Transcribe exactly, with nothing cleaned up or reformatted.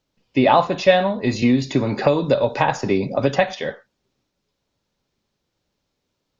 The alpha channel is used to encode the opacity of a texture.